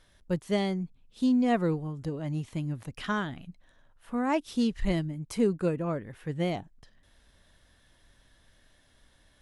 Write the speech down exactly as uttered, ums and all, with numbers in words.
But then he never will do anything of the kind, for I keep him in too good order for that.